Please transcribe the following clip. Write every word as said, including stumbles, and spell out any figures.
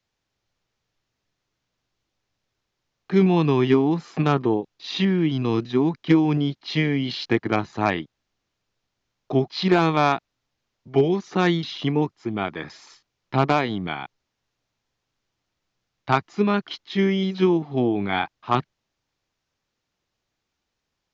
雲の様子など周囲の状況に注意してください。こちらは防災下妻です。ただいま竜巻注意情報が発